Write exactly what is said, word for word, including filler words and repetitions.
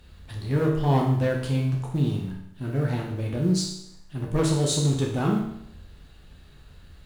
And hereupon there came the queen and her handmaidens, and Percival saluted them.